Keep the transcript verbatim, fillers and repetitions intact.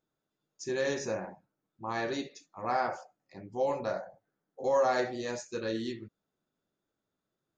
Teresa, Mayrit, Ralph, and Vonda all arrive yesterday evening.